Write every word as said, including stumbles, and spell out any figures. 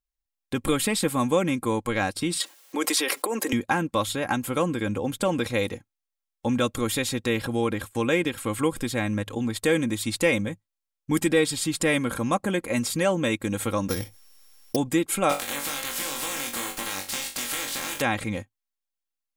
De processen van woningcoöperaties moeten zich continu aanpassen aan veranderende omstandigheden. Omdat processen tegenwoordig volledig vervlochten zijn met ondersteunende systemen, moeten deze systemen gemakkelijk en snel mee kunnen veranderen. Op dit vlak ervaren veel woningcoöperaties diverse uitdagingen.